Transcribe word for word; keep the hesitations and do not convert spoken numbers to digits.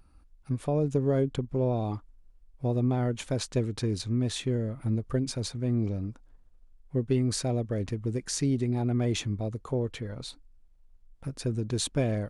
and followed the road to Blois, while the marriage festivities of Monsieur and the Princess of England were being celebrated with exceeding animation by the courtiers, but to the despair